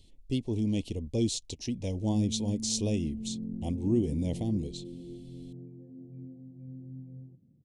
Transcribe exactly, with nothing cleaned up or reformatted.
people who make it a boast to treat their wives like slaves and ruin their families.